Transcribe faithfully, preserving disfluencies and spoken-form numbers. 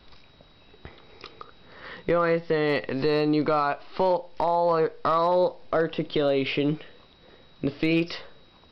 You know what I'm saying? And then you got full all all articulation in the feet,